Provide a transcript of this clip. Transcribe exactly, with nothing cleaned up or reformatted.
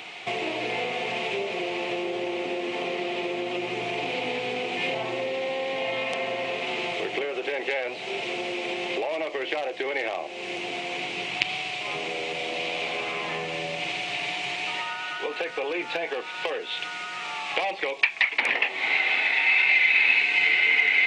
We're clear of the tin cans. Low enough for a shot at two anyhow. We'll take the lead tanker first. Down scope.